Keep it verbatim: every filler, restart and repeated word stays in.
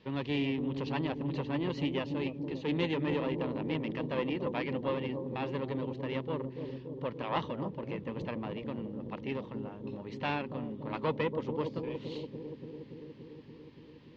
Vengo aquí muchos años, hace muchos años y ya soy que soy medio medio gaditano también. Me encanta venir, lo que pasa es que no puedo venir más de lo que me gustaría por, por trabajo, ¿no? Porque tengo que estar en Madrid con los partidos, con la con Movistar, con, con la COPE, por supuesto.